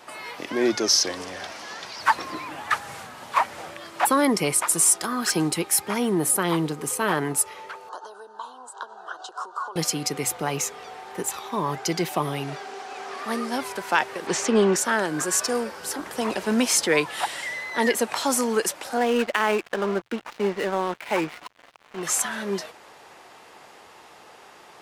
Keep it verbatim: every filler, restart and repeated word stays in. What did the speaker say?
It really does sing, yeah. Scientists are starting to explain the sound of the sands, but there remains a magical quality to this place that's hard to define. I love the fact that the singing sands are still something of a mystery, and it's a puzzle that's played out along the beaches of our coast in the sand.